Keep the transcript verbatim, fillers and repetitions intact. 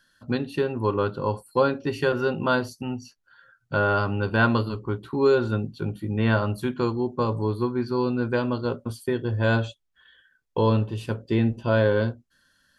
München, wo Leute auch freundlicher sind meistens, äh, haben eine wärmere Kultur, sind irgendwie näher an Südeuropa, wo sowieso eine wärmere Atmosphäre herrscht. Und ich habe den Teil